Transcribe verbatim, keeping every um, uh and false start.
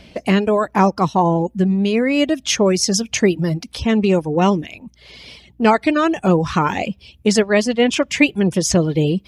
and or alcohol, the myriad of choices of treatment can be overwhelming. Narconon Ojai is a residential treatment facility